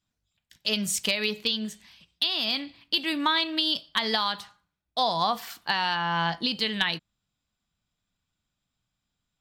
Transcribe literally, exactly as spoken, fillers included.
and scary things. And it reminded me a lot of uh, Little Night.